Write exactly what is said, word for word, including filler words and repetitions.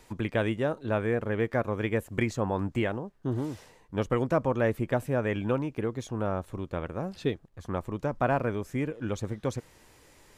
Complicadilla, la de Rebeca Rodríguez Briso Montiano. Uh-huh. Nos pregunta por la eficacia del noni, creo que es una fruta, ¿verdad? Sí. Es una fruta para reducir los efectos